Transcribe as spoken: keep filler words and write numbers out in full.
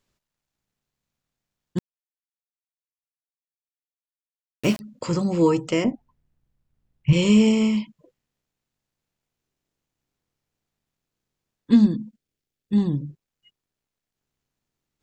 え、子供を置いて？ええ、うん、うん。